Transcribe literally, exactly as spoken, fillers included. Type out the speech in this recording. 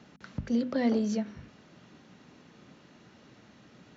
клипы ализе